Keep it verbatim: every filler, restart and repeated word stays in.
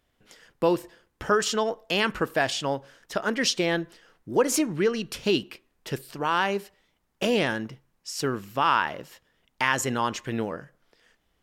both personal and professional, to understand what does it really take to thrive and survive as an entrepreneur.